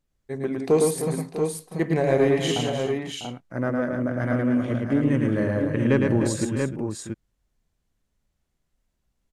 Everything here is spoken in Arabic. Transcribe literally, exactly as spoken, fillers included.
بالتوست جبنة قريش. انا انا انا أنا من محبين ال- اللب والسوسيس.